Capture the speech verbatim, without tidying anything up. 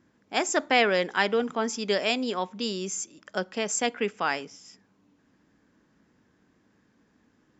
as a parent I don't consider any of this a sacrifice